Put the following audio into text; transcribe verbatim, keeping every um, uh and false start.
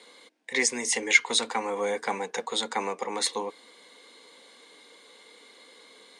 Різниця між козаками-вояками та козаками-промисловиками